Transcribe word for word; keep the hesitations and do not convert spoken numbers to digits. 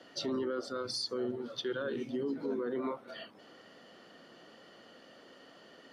Abakinnyi bazaserukira igihugu barimo